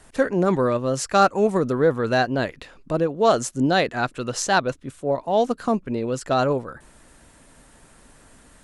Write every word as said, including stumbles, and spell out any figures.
A certain number of us got over the river that night, but it was the night after the Sabbath before all the company was got over.